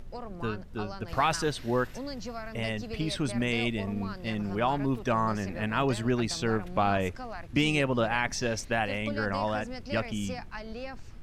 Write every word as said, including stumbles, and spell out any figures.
the, the, the process worked, and peace was made, and, and we all moved on, and, and I was really served by being able to access that anger and all that yucky